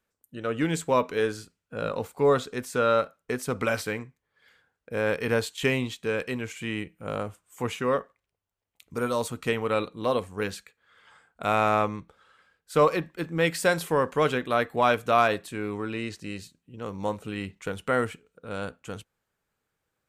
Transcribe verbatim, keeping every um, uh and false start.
you know, Uniswap is, uh, of course, it's a it's a blessing. Uh, it has changed the industry uh, for sure, but it also came with a lot of risk. Um, so it, it makes sense for a project like WiFi to release these, you know, monthly transparency uh, trans-